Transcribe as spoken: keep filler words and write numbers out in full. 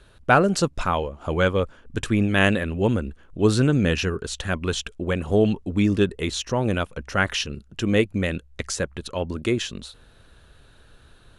Balance of power, however, between man and woman was in a measure established when home wielded a strong enough attraction to make men accept its obligations.